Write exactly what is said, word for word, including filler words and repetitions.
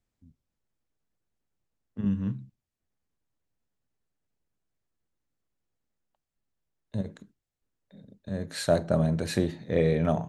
Ujú. Ec- Exactamente, sí. Eh, no,